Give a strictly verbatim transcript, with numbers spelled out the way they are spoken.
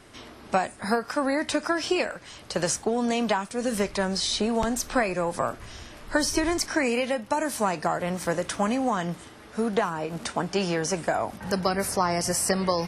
But her career took her here, to the school named after the victims she once prayed over. Her students created a butterfly garden for the twenty-one who died twenty years ago. The butterfly as a symbol